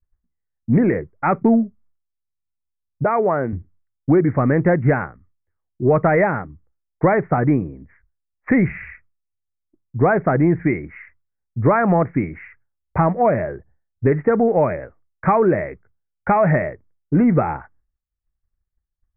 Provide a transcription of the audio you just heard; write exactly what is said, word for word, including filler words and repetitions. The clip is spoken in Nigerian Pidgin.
millet, akpu, that one wey be fermented yam, water yam, dried sardines, fish, dry sardines fish, dry mud fish, palm oil, vegetable oil, cow leg, cow head, liver,